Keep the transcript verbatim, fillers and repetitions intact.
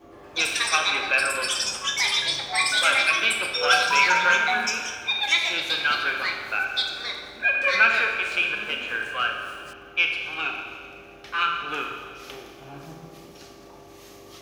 It's probably a better location. But I think the plus bigger frame for me is the numbers on the side. I'm not sure if you've seen the picture, but it's blue. I'm blue.